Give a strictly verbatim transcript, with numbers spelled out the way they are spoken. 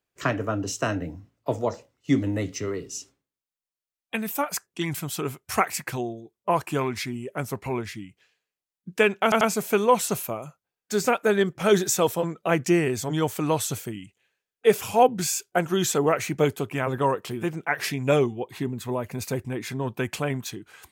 kind of understanding of what human nature is. And if that's gleaned from sort of practical archaeology, anthropology, then as a philosopher, does that then impose itself on ideas, on your philosophy? If Hobbes and Rousseau were actually both talking allegorically, they didn't actually know what humans were like in a state of nature, nor did they claim to.